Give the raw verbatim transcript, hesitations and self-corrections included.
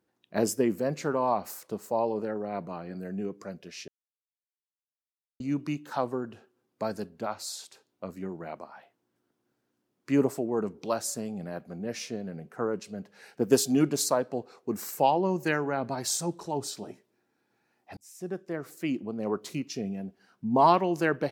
as they ventured off to follow their rabbi in their new apprenticeship. You be covered by the dust of your rabbi. Beautiful word of blessing and admonition and encouragement that this new disciple would follow their rabbi so closely and sit at their feet when they were teaching and model their behavior